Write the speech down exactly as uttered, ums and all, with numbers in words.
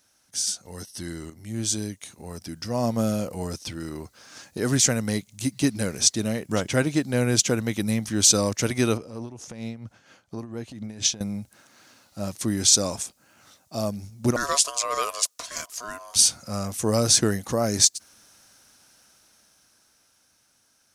or through music or through drama or through everybody's trying to make get, get noticed, you know, right? Try to get noticed, try to make a name for yourself, try to get a, a little fame, a little recognition uh, for yourself. Um, we don't without his platforms. Uh, for us who are in Christ,